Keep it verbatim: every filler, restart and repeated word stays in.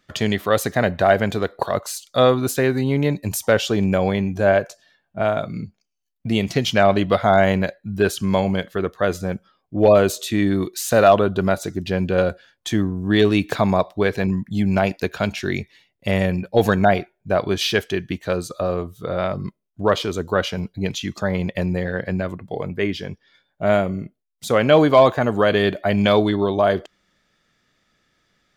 opportunity for us to kind of dive into the crux of the State of the Union, especially knowing that um, the intentionality behind this moment for the president was to set out a domestic agenda to really come up with and unite the country. And overnight, that was shifted because of um, Russia's aggression against Ukraine and their inevitable invasion. Um, so I know we've all kind of read it. I know we were live